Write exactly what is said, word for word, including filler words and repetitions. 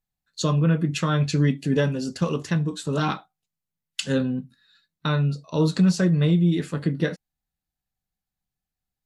So I'm going to be trying to read through them. There's a total of ten books for that. Um, and I was going to say maybe if I could get